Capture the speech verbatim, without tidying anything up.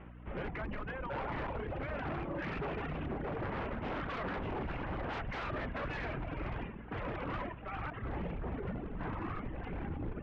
El cañonero va, espera.